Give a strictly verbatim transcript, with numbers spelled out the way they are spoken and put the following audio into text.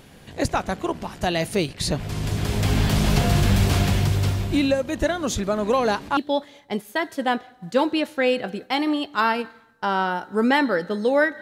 è stata accroppata l'F X. Il veterano Silvano Grola ha people and said to them, don't be afraid of the enemy. I uh, remember the Lord